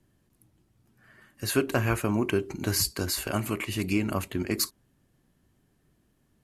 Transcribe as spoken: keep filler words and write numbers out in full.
Es wird daher vermutet, dass das verantwortliche Gen auf dem X